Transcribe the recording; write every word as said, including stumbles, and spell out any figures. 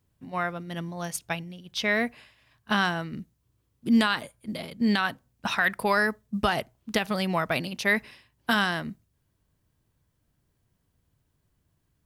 more of a minimalist by nature. Um, not not hardcore, but definitely more by nature. Um,